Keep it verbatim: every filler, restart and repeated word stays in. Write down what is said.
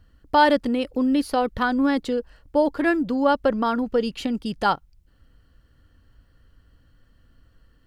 भारत ने उन्नी सौ ठानुए च पोखरण दूआ परमाणु परीक्षण कीता।